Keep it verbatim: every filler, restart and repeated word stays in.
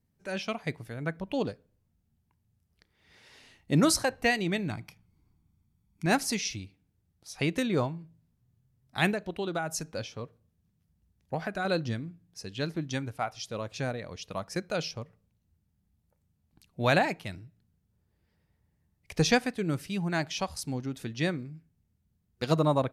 اشهر حيكون في عندك بطولة. النسخة الثانية منك نفس الشيء، صحيت اليوم عندك بطولة بعد ستة أشهر، روحت على الجيم، سجلت في الجيم، دفعت اشتراك شهري أو اشتراك ستة أشهر، ولكن اكتشفت إنه في هناك شخص موجود في الجيم بغض النظر